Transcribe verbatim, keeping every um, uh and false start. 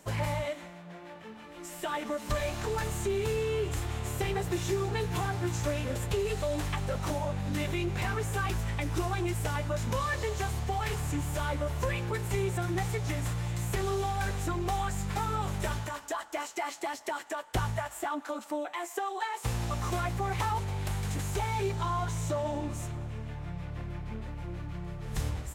Head. Cyber frequencies, same as the human perpetrators. Evil at the core, living parasites and growing inside much more than just voices. Cyber frequencies are messages similar to Morse code. Dot dot dot dash dash dash dot dot dot. That's sound code for S O S, a cry for help to save our souls.